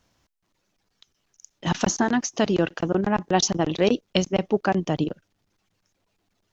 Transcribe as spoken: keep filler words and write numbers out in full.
La façana exterior que dóna a la plaça del Rei és d'època anterior.